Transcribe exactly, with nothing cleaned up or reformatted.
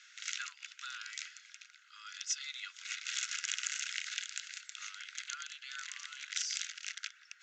Got a whole bag. Uh, it's eighty of them. Uh, United Airlines.